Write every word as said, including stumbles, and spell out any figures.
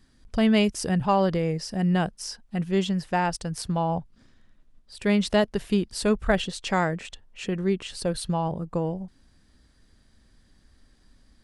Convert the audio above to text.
Playmates and holidays and nuts and visions vast and small. Strange that the feet so precious charged should reach so small a goal.